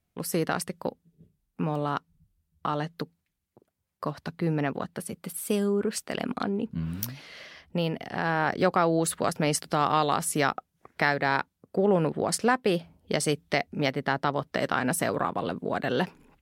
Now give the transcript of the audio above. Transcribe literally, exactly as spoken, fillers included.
ollut siitä asti, kun me ollaan alettu kohta kymmenen vuotta sitten seurustelemaan, niin, mm-hmm. niin ää, joka uusi vuosi me istutaan alas ja käydään kulunut vuosi läpi ja sitten mietitään tavoitteita aina seuraavalle vuodelle.